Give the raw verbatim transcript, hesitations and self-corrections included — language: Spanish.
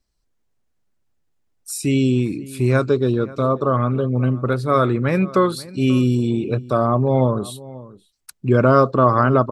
Sí, fíjate que yo estaba trabajando en una empresa de alimentos y estábamos, yo era trabajar en la